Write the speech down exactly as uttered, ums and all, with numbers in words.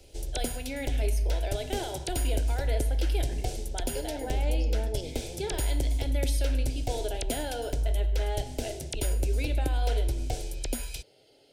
Like when you're in high school, they're like, oh, don't be an artist. Like you can't make money that way. Money. Yeah, and, and there's so many people that I know